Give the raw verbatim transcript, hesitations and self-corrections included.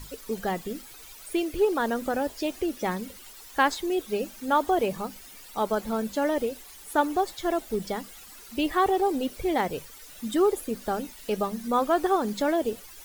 उगादी सिंधी मानकर चेटी चांद काश्मीर रे नवरेह अवध अंचल रे संवत्सर पूजा बिहारर मिथिला रे जुड़ शीतल एवं मगध अंचल रे